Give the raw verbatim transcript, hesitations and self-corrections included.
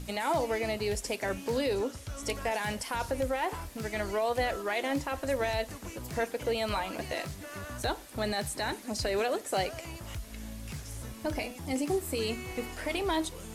And now what we're going to do is take our blue, stick that on top of the red, and we're going to roll that right on top of the red. It's perfectly in line with it. So when that's done, I'll show you what it looks like. Okay, as you can see, we've pretty much